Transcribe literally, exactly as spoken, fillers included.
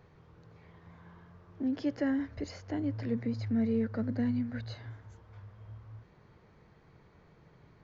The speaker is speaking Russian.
Никита перестанет любить Марию когда-нибудь.